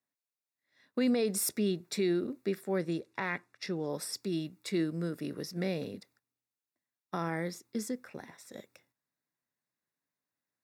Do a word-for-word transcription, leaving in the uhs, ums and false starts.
We made Speed two before the actual Speed two movie was made. Ours is a classic.